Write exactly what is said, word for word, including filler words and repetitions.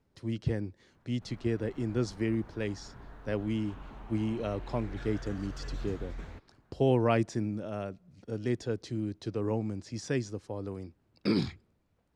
We can be together in this very place that we, we uh, congregate and meet together. Paul writes in uh, a letter to, to the Romans, he says the following.